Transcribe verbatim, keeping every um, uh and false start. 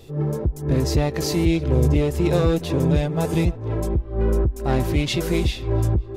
Pese a que siglo dieciocho en Madrid hay fish y fish,